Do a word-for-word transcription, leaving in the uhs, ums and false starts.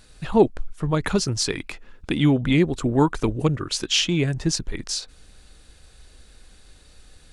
I hope, for my cousin's sake, that you will be able to work the wonders that she anticipates.